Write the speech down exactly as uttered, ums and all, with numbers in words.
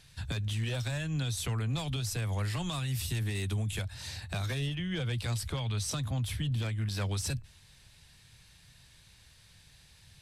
du R N sur le Nord de Sèvres. Jean-Marie Fievé est donc réélu avec un score de cinquante-huit virgule zéro sept.